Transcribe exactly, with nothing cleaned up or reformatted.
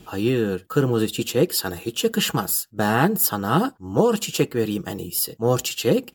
Hayır, kırmızı çiçek sana hiç yakışmaz. Ben sana mor çiçek vereyim en iyisi. Mor çiçek